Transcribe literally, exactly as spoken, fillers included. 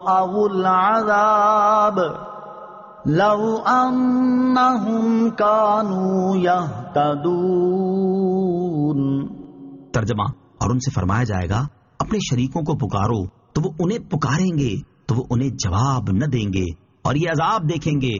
अवुल अज़ाब लव अन्नहुम कानू यहतदून। तर्जमा, और उनसे फरमाया जाएगा अपने शरीकों को पुकारो तो वो उन्हें पुकारेंगे तो वो उन्हें जवाब न देंगे और ये अजाब देखेंगे